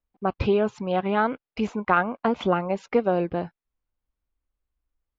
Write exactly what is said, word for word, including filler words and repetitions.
Matthäus Merian diesen Gang als langes Gewölbe.